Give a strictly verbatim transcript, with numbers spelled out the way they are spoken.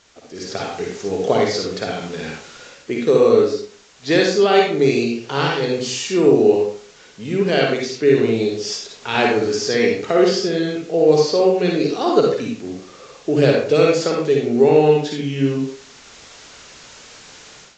this topic for quite some time now, because just like me, I am sure you have experienced either the same person or so many other people who have done something wrong to you,